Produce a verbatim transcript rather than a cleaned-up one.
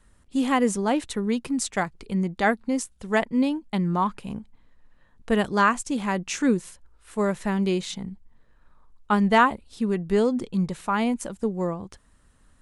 He had his life to reconstruct in the darkness, threatening and mocking. But at last he had truth for a foundation. On that he would build in defiance of the world.